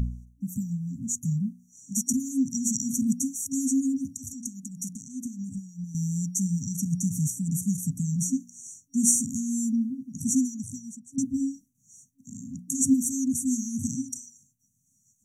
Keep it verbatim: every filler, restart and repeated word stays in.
is dan de training over alternatieflevering en de toegang tot de uitdaging het alternatief is voor de vliegvakantie. Dus um, gezien aan de glazen klippen, het is maar veilig voor je eigen auto.